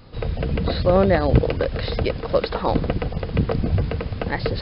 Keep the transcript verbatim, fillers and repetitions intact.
slowing down a little bit because she's getting close to home. That's just